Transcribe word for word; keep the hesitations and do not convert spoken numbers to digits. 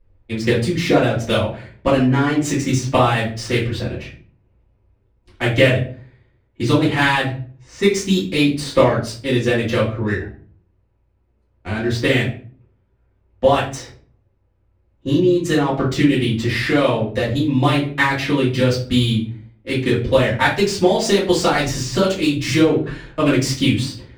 He's got two shutouts, though, but a nine sixty-five save percentage. I get it. He's only had sixty-eight starts in his N H L career. I understand. But he needs an opportunity to show that he might actually just be a good player. I think small sample size is such a joke of an excuse.